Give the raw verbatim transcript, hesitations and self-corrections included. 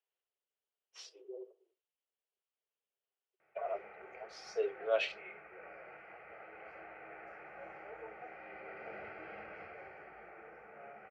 Cara, não sei, eu acho que.